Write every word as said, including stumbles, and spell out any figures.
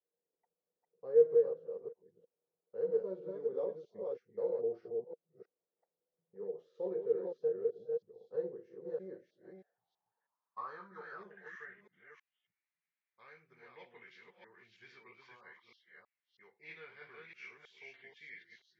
I empathize. I empathize with you without speech, without emotion. Your solitary sadness, your anguish, your fears. I am your only friend. I'm the monopolist of your invisible powers, your inner hemorrhage of salty tears.